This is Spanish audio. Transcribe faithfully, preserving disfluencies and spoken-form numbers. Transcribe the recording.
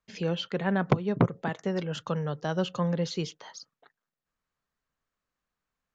Gran apoyo por parte de los connotados congresistas.